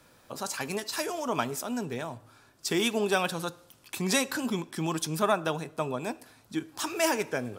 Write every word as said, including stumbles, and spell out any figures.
그래서 자기네 차용으로 많이 썼는데요. 제이 공장을 쳐서 굉장히 큰 규모로 증설한다고 했던 거는 이제 판매하겠다는